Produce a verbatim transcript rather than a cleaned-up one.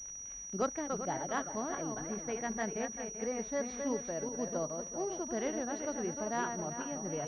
Gorka Garagajo, el bajista y cantante, cree ser súper puto, un superhéroe vasco que dispara morcillas de